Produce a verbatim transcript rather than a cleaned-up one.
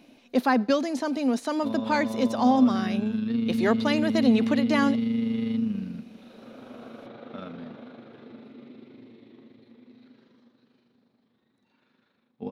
If I'm building something with some of the parts, it's all mine. If you're playing with it and you put it down, Amen.